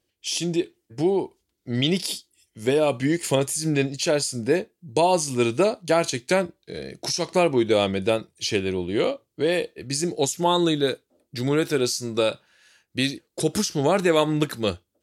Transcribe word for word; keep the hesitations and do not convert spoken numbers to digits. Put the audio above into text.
Şimdi bu minik veya büyük fanatizmlerin içerisinde bazıları da gerçekten e, kuşaklar boyu devam eden şeyler oluyor. Ve bizim Osmanlı ile Cumhuriyet arasında bir kopuş mu var, devamlılık mı